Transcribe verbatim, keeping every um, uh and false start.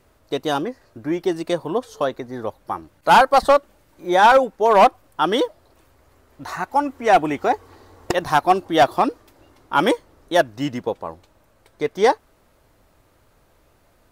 তেতিয়া আমি দুই কেজিকে হলো ছয় কেজি ৰস পাম তাৰ পাছত ইয়াৰ ওপৰত আমি ঢাকন পিয়া বুলি কয় এই ঢাকন পিয়াখন আমি ইয়াত দি দিব পাৰো কেতিয়া